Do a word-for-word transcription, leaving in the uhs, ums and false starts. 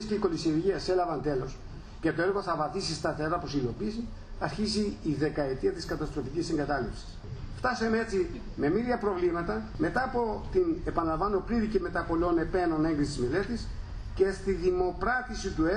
και η κολυσιεργία σε έλαβαν τέλος και το έργο θα βαθίσει σταθερά προς υλοποίηση, αρχίζει η δεκαετία της καταστροφικής εγκατάλειψης. Φτάσαμε έτσι με μοίρια προβλήματα μετά από την, επαναλαμβάνω, πλήρη και μετά πολλών επένων έγκριση της μελέτης και στη δημοπράτηση του έργου.